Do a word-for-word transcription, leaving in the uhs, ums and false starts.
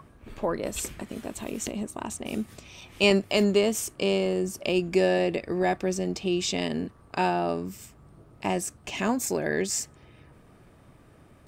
Porges, I think that's how you say his last name. And and this is a good representation of, as counselors,